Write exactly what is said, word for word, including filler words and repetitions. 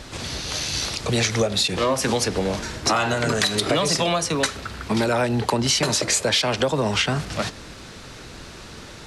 Combien je dois, monsieur? Non, c'est bon, c'est pour moi. Ah non, non, non. non, non c'est pour moi, c'est bon. On met alors une condition, c'est que c'est ta charge de revanche, hein? Ouais.